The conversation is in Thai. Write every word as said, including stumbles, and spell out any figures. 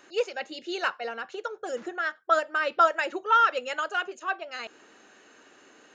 ยี่สิบนาทีพี่หลับไปแล้วนะพี่ต้องตื่นขึ้นมาเปิดใหม่เปิดใหม่ทุกรอบอย่างเงี้ยน้องจะรับผิดชอบยังไง